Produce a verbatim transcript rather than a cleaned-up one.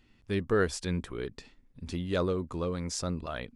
They burst into it, into yellow glowing sunlight,